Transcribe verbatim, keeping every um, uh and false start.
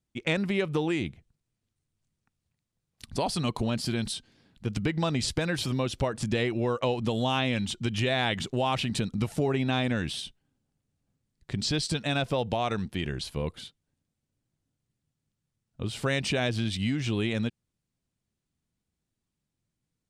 the envy of the league. It's also no coincidence that the big money spenders for the most part today were, oh, the Lions, the Jags, Washington, the forty-niners. Consistent N F L bottom feeders, folks. Those franchises usually, and the